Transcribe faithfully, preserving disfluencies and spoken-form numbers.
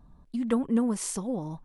You don't know a soul.